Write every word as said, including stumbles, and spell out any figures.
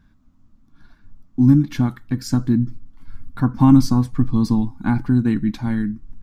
Lynchuk accepted Karponosov's proposal after they retired.